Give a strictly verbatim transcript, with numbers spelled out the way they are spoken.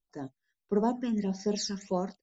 Però va aprendre a fer-se fort